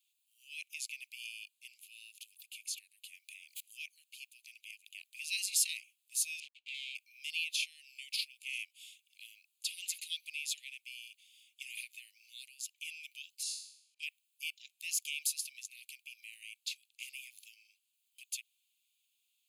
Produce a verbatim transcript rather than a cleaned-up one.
what is going to be involved with the Kickstarter campaign? What are people going to be able to get? Because as you say, this is a miniature neutral game. Um, tons of companies are going to be, you know, have their models in the books, but it, this game system is not going to be married to any of them. But to